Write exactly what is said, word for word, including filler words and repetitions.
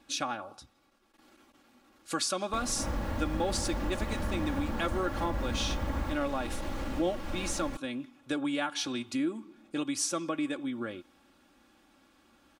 child. For some of us, the most significant thing that we ever accomplish in our life won't be something that we actually do. It'll be somebody that we raise.